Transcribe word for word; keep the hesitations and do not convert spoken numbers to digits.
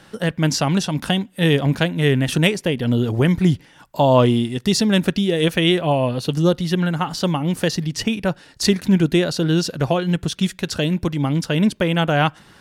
at man samles omkring, øh, omkring øh, nationalstadionet Wembley, og øh, det er simpelthen fordi, at F A og så videre, de simpelthen har så mange faciliteter tilknyttet der, således at holdene på skift kan træne på de mange træningsbaner, der er.